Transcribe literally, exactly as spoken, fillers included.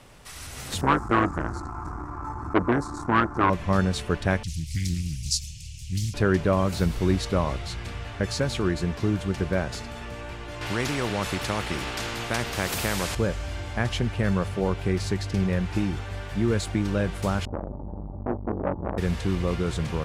Smart Dog Vest. The best smart dog harness for tactical needs. Military dogs and police dogs. Accessories includes with the vest. Radio walkie-talkie. Backpack camera clip. Action camera four K sixteen megapixels. U S B L E D flash. And two logos embroidered.